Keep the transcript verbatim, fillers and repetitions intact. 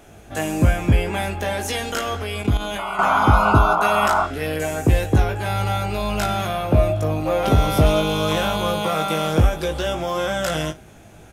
Tengo en mi mente sin ropa imaginándote. Llega que estás ganando, la aguanto más. Solo llamo pa' que haga que te mueves.